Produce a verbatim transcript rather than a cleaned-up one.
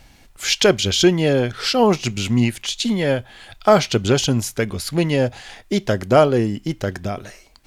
W Szczebrzeszynie chrząszcz brzmi w trzcinie, a Szczebrzeszyn z tego słynie i tak dalej, i tak dalej.